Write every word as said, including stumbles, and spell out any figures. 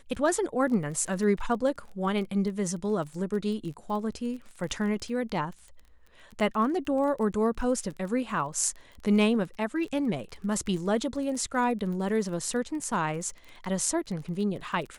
It was an ordinance of the Republic, one and indivisible, of liberty, equality, fraternity, or death, that on the door or doorpost of every house the name of every inmate must be legibly inscribed in letters of a certain size at a certain convenient height